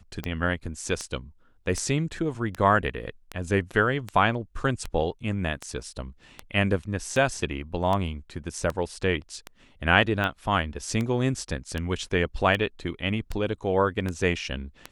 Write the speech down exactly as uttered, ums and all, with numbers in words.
to the American system. They seem to have regarded it as a very vital principle in that system and of necessity belonging to the several states, and I did not find a single instance in which they applied it to any political organization